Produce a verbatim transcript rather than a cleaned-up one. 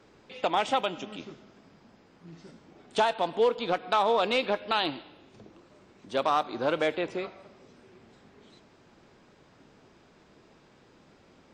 तमाशा बन चुकी है। चाहे पंपोर की घटना हो, अनेक घटनाएं हैं। जब आप इधर बैठे थे